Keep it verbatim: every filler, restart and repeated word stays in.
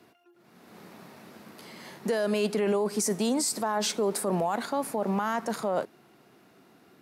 De meteorologische dienst waarschuwt voor morgen voor matige